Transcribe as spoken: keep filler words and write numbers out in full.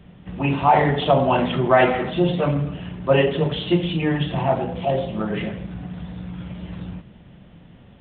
We hired someone to write the system, but it took six years to have a test version.